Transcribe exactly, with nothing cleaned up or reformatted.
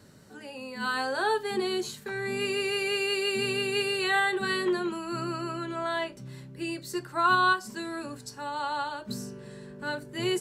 I love Innisfree, and when the moonlight peeps across the rooftops of this